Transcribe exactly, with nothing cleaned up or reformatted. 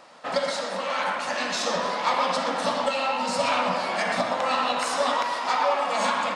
that survived cancer. I want you to come down this aisle and come around up front. I want you to have to